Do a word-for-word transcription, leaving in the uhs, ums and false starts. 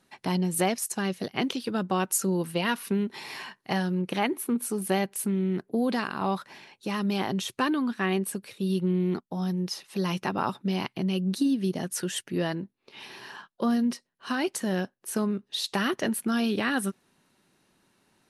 deine Selbstzweifel endlich über Bord zu werfen, ähm, Grenzen zu setzen oder auch ja mehr Entspannung reinzukriegen und vielleicht aber auch mehr Energie wieder zu spüren. Und heute zum Start ins neue Jahr